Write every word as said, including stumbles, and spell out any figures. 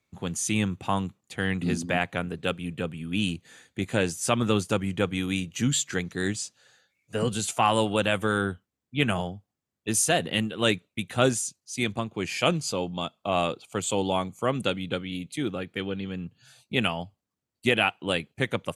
when C M Punk turned his mm-hmm. back on the W W E, because some of those W W E juice drinkers, they'll just follow whatever, you know, is said. And like, because C M Punk was shunned so much uh, for so long from W W E too, like they wouldn't even, you know, get out, like pick up the